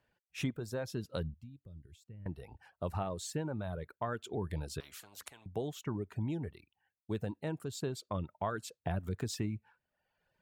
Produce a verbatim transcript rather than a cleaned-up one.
She possesses a deep understanding of how cinematic arts organizations can bolster a community with an emphasis on arts advocacy,